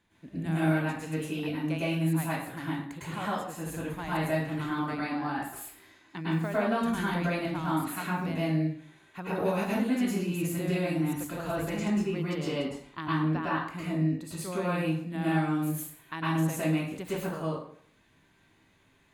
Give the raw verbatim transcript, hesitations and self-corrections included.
neural activity and gain insights that kind of could help to sort of pry open how the brain works. And for a long time, brain implants haven't been, have, or have had limited use in doing this because they tend to be rigid, and that can destroy neurons and also make it difficult